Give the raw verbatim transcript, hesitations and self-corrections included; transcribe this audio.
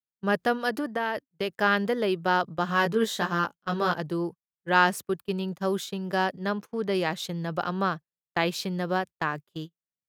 ꯃꯇꯝ ꯑꯗꯨꯗ ꯗꯦꯛꯀꯥꯟꯗ ꯂꯩꯕ ꯕꯍꯥꯗꯨꯔ ꯁꯥꯍ ꯑꯃ ꯑꯗꯨ ꯔꯥꯖꯄꯨꯠꯀꯤ ꯅꯤꯡꯊꯧꯁꯤꯡꯒ ꯅꯝꯐꯨꯗ ꯌꯥꯁꯤꯟꯅꯕ ꯑꯃ ꯇꯥꯏꯁꯤꯟꯅꯕ ꯇꯥꯈꯤ꯫